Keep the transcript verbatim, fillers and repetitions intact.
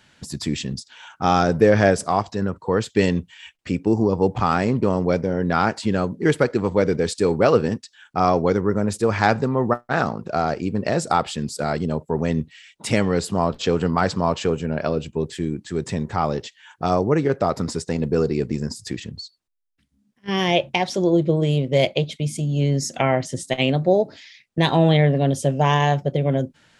institutions. Uh, there has often, of course, been people who have opined on whether or not, you know, irrespective of whether they're still relevant, uh, whether we're going to still have them around, uh, even as options, uh, you know, for when Tamara's small children, my small children are eligible to, to attend college. Uh, what are your thoughts on sustainability of these institutions? I absolutely believe that H B C Us are sustainable. Not only are they going to survive, but they're going to